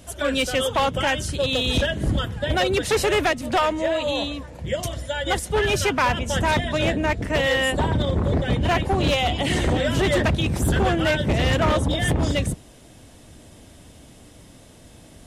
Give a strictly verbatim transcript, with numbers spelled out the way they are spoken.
wspólnie się spotkać i no i nie przesiedywać w domu i no wspólnie się bawić, tak, bo jednak e, brakuje w życiu takich wspólnych e, rozmów, wspólnych